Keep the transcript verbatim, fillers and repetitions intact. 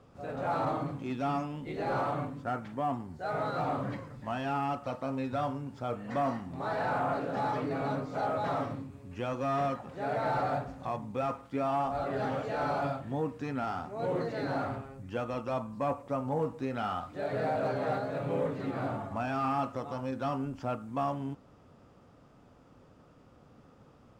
idam sarvam maya tatamidam sarvam jagat abhyaktya murtina jagadabhakta murtina maya tatamidam sarvam